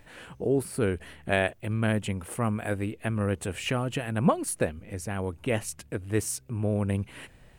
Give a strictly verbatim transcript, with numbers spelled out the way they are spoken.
also uh, emerging from uh, the Emirate of Sharjah. And amongst them is our guest this morning,